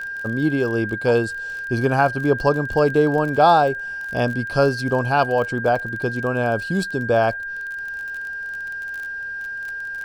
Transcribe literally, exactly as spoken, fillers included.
immediately because he's going to have to be a plug-and-play day one guy. And because you don't have Autry back and because you don't have Houston back,